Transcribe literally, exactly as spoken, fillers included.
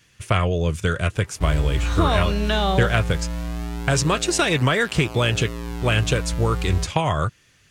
foul of their ethics violation. Oh, al- no. Their ethics. As much as I admire Cate Blanchett, Blanchett's work in Tar,